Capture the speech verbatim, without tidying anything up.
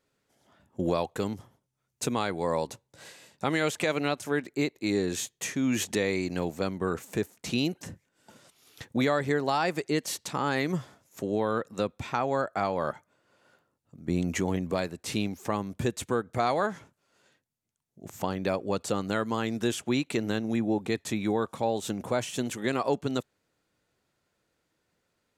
Welcome to my world. I'm your host, Kevin Rutherford. It is Tuesday, November fifteenth. We are here live. It's time for the Power Hour. I'm being joined by the team from Pittsburgh Power. We'll find out what's on their mind this week, and then we will get to your calls and questions. We're going to open the